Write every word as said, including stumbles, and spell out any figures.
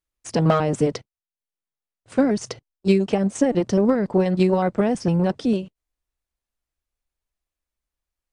customize it. First, you can set it to work when you are pressing a key.